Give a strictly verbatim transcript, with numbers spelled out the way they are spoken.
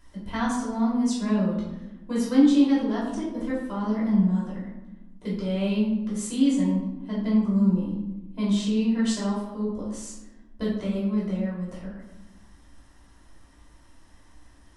had passed along this road was when she had left it with her father and mother. The day, the season, had been gloomy, and she herself hopeless, but they were there with her.